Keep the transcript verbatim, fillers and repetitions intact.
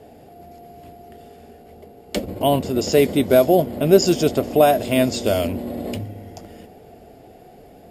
onto the safety bevel, and this is just a flat handstone.